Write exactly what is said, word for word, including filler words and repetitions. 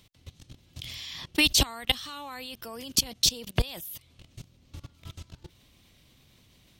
Richard, how are you going to achieve this?